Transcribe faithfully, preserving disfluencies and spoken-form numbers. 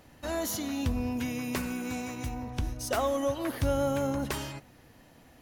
心意笑容和